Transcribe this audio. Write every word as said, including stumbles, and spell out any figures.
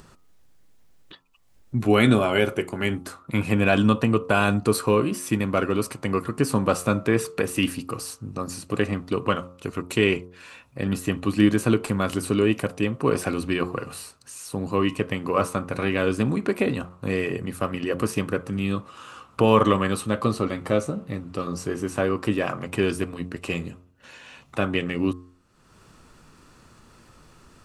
Bueno, a ver, te comento. En general no tengo tantos hobbies, sin embargo los que tengo creo que son bastante específicos. Entonces, por ejemplo, bueno, yo creo que en mis tiempos libres a lo que más le suelo dedicar tiempo es a los videojuegos. Es un hobby que tengo bastante arraigado desde muy pequeño. Eh, mi familia pues siempre ha tenido por lo menos una consola en casa, entonces es algo que ya me quedó desde muy pequeño. También me gusta